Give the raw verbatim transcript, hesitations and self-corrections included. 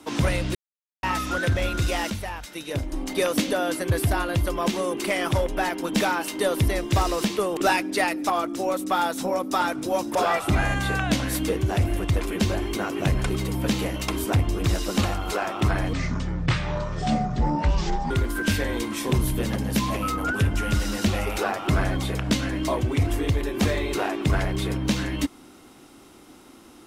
When the maniac's after you, guilt stirs in the silence of my room. Can't hold back with God, still sin follows through. Blackjack, hard force fires, horrified walk bars. Magic, spit life with every breath. Not likely to forget, it's like we never left. Black magic, looking for change. Who's feeling this pain? Are we dreaming in vain? Black magic, are we dreaming in vain? Black magic.